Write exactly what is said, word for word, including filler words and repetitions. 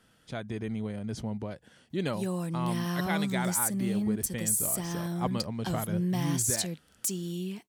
which I did anyway on this one, but you know, um, I kind of got an idea where the fans the are, so I'm gonna try to Master use that. D